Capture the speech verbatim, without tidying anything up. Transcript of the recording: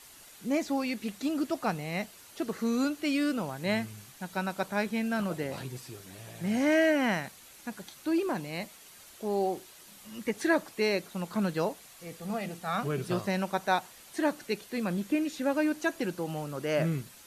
ね、そういうピッキングとかね、ちょっと不運っていうのはね、うん、なかなか大変なので。怖いですよね。ねえ。なんかきっと今ね、こう、って辛くて、その彼女、えっと、ノエルさん、女性の方、辛くてきっと今眉間にシワが寄っちゃってると思うので、うん、